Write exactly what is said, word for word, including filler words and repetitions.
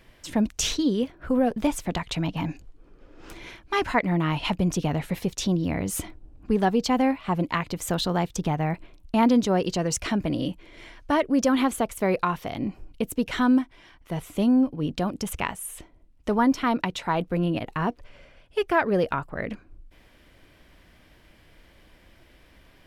It's from T, who wrote this for Doctor Megan. My partner and I have been together for fifteen years. We love each other, have an active social life together, and enjoy each other's company, but we don't have sex very often. It's become the thing we don't discuss. The one time I tried bringing it up, it got really awkward.